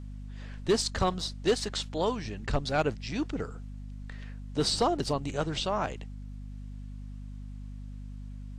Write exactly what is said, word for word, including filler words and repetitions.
This comes, this explosion comes out of Jupiter. The sun is on the other side.